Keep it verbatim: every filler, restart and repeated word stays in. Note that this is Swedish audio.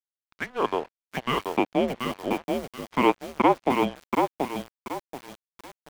Ringarna får möta barnen och barnen för att straffa dem, straffa dem, straffa dem.